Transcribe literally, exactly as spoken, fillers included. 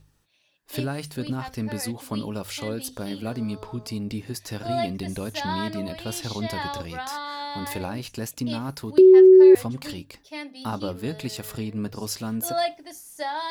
Vielleicht wird nach dem Besuch von Olaf Scholz bei Wladimir Putin die Hysterie in den deutschen Medien etwas heruntergedreht und vielleicht lässt die NATO vom Krieg. Aber wirklicher Frieden mit Russland